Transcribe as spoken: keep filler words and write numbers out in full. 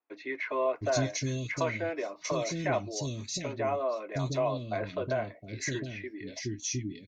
有机车在车身两侧下部增加了两道白色带以示区别。